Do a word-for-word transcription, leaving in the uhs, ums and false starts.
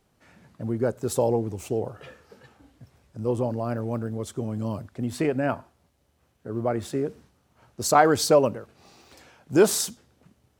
And we've got this all over the floor. And those online are wondering what's going on. Can you see it now? Everybody see it? The Cyrus cylinder. This